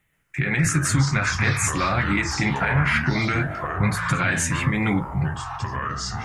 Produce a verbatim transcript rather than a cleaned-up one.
Der nächste Zug nach Wetzlar geht in einer Stunde und dreißig Minuten.